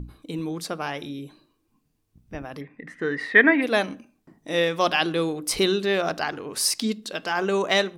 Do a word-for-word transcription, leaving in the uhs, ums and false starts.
en motorvej i, hvad var det, et sted i Sønderjylland, øh, hvor der lå telte, og der lå skidt, og der lå alt